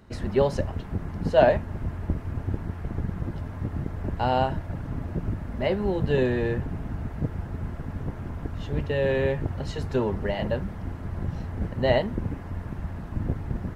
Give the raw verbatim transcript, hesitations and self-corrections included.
with your sound. So, uh, maybe we'll do, should we do, let's just do a random, and then